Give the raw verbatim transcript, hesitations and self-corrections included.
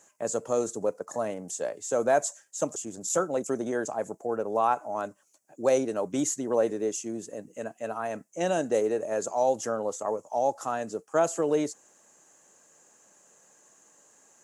as opposed to what the claims say. So that's some issues. And certainly through the years, I've reported a lot on weight and obesity related issues. And, and, and I am inundated, as all journalists are, with all kinds of press release